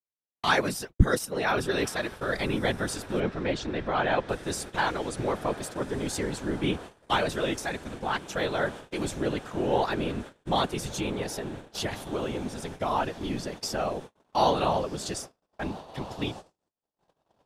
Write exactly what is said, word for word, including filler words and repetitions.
I was, personally, I was really excited for any red versus blue information they brought out, but this panel was more focused toward their new series, Ruby. I was really excited for the black trailer. It was really cool. I mean, Monty's a genius, and Jeff Williams is a god at music, so all in all, it was just a complete